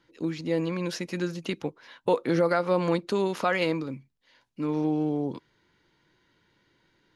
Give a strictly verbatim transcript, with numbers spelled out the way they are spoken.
os de anime no sentido de, tipo, pô, eu jogava muito Fire Emblem no,